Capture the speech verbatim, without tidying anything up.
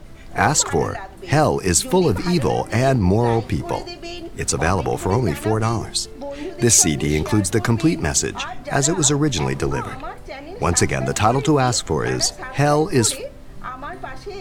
Ask for Hell is Full of Evil and Moral People. It's available for only four dollars. This C D includes the complete message as it was originally delivered. Once again, the title to ask for is Hell is